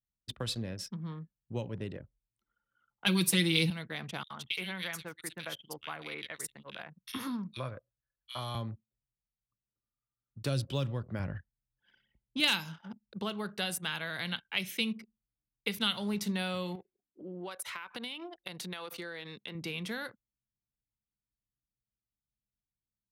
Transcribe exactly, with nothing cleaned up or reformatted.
this person is, mm-hmm. what would they do? I would say the eight hundred gram challenge. eight hundred grams of fruits and vegetables by weight every single day. Love it. Um, does blood work matter? Yeah, blood work does matter. And I think if not only to know what's happening and to know if you're in, in danger,